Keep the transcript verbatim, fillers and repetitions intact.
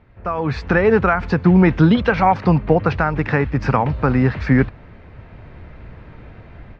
Als Trainer der F C Thun mit Leidenschaft und Bodenständigkeit ins Rampenlicht geführt.